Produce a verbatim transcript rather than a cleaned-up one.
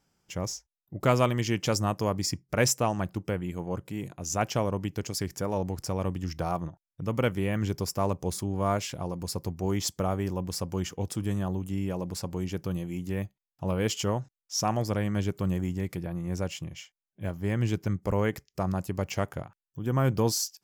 čas. Ukázali mi, že je čas na to, aby si prestal mať tupé výhovorky a začal robiť to, čo si chcel alebo chcela robiť už dávno. Dobre viem, že to stále posúvaš, alebo sa to bojíš spraviť, lebo sa bojíš odsúdenia ľudí, alebo sa bojíš, že to nevyjde. Ale vieš čo? Samozrejme, že to nevyjde, keď ani nezačneš. Ja viem, že ten projekt tam na teba čaká. Ľudia majú dosť